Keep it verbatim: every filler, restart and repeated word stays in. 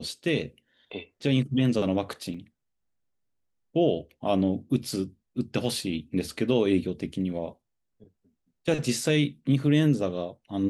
して、え、じゃあインフルエンザのワクチンを、あの、打つ、打ってほしいんですけど、営業的には。じゃあ実際インフルエンザが、あの、